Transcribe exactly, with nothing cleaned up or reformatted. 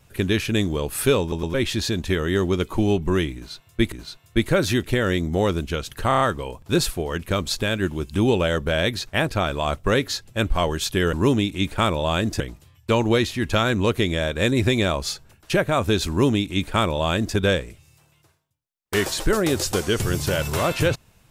Conditioning will fill the spacious interior with a cool breeze. Because, because you're carrying more than just cargo, this Ford comes standard with dual airbags, anti-lock brakes, and power steering. Roomy Econoline thing. Don't waste your time looking at anything else. Check out this roomy Econoline today. Experience the difference at Rochester.